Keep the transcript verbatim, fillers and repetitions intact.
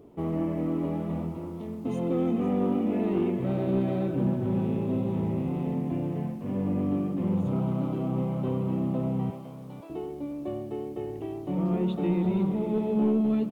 तेरी हो